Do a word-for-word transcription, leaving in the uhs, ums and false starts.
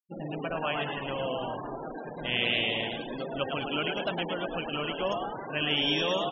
En Paraguay es lo, eh, lo, lo folclórico también, pero lo folclórico releído